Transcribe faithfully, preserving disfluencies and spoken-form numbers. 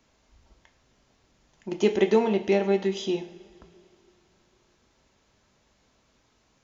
где придумали первые духи